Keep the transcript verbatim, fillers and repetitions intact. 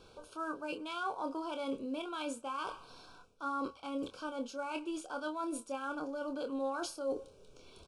But for right now, I'll go ahead and minimize that um, and kind of drag these other ones down a little bit more so